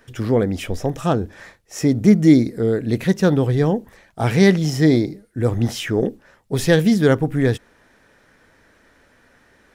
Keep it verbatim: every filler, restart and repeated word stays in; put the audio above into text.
toujours la mission centrale, c'est d'aider euh, les chrétiens d'Orient à réaliser leur mission au service de la population.